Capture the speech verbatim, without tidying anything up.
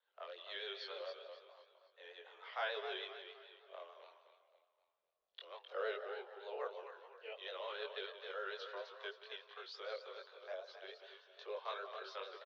uh, use a, a highly um, well, variable lower motor. Yep. You know, it, it varies from fifteen percent of the capacity to one hundred percent of the